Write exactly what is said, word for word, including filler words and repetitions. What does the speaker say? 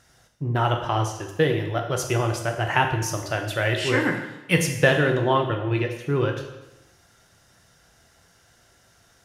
not a positive thing, and let let's be honest, that that happens sometimes, right? Where Sure. it's better in the long run when we get through it